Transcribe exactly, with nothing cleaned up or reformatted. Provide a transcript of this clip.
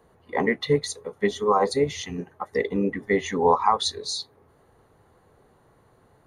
He undertakes a visualization of the individual houses.